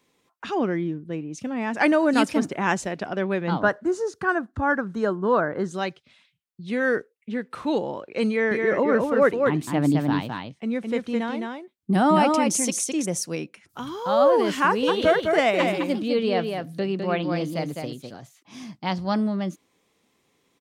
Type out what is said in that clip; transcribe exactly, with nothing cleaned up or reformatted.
How old are you, ladies? Can I ask? I know we're not you supposed can... to ask that to other women, oh. but this is kind of part of the allure. Is like you're you're cool and you're you're, you're over, over forty. forty. I'm seventy-five, and you're fifty-nine. No, no, I turned, I turned sixty, sixty this week. Oh, oh this happy week. birthday! That's the beauty of boogie boarding is that it's ageless. As one woman